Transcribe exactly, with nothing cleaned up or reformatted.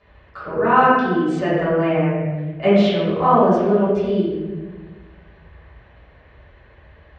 "Crocky," said the lamb, and showed all his little teeth.